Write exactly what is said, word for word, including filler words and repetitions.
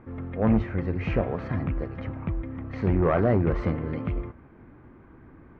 我们村这个小三这个桥是越来越深入人心。